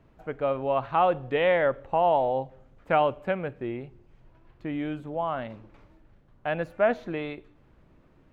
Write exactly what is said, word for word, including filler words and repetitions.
Of, well, how dare Paul tell Timothy to use wine? And especially